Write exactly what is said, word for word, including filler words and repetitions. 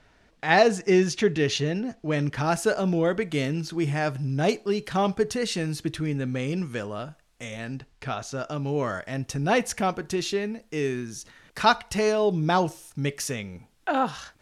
As is tradition, when Casa Amor begins, we have nightly competitions between the main villa and Casa Amor. And tonight's competition is cocktail mouth mixing. Ugh.